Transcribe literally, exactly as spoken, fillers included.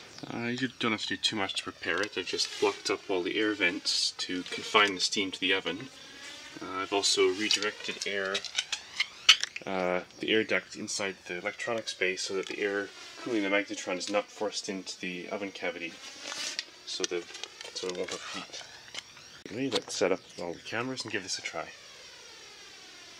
Uh, you don't have to do too much to prepare it. I've just blocked up all the air vents to confine the steam to the oven. Uh, I've also redirected air, uh, the air duct inside the electronic space so that the air cooling the magnetron is not forced into the oven cavity, so, the, so it won't have heat. Okay, let's set up all the cameras and give this a try.